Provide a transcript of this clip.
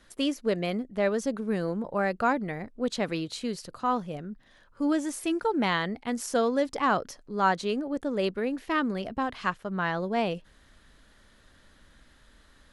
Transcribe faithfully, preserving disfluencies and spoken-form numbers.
To these women there was a groom or a gardener, whichever you choose to call him, who was a single man and so lived out, lodging with a laboring family about half a mile away.